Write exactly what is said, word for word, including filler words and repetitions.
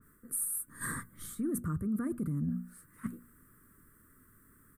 She was popping Vicodin.